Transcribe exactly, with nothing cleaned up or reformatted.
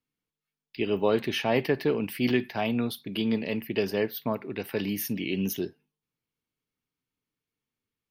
Die Revolte scheiterte und viele Taínos begingen entweder Selbstmord oder verließen die Insel.